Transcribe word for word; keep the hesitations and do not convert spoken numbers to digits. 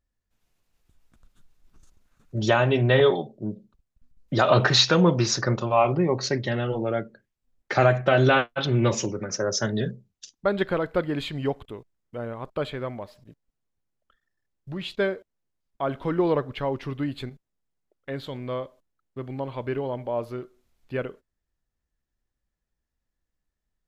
Yani ne o- ya akışta mı bir sıkıntı vardı yoksa genel olarak karakterler nasıldı mesela sence? Bence karakter gelişimi yoktu. Yani hatta şeyden bahsedeyim. Bu işte alkollü olarak uçağı uçurduğu için en sonunda ve bundan haberi olan bazı diğer